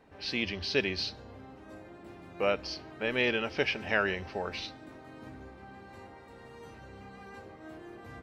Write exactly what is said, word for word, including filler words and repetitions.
sieging cities, but they made an efficient harrying force.